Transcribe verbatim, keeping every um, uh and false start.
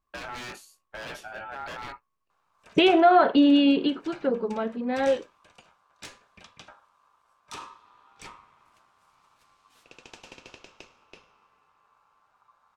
Sí, no, y, y justo como al final,